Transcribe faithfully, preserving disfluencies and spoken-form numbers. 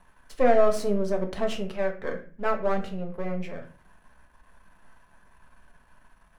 This farewell scene was of a touching character, not wanting in grandeur.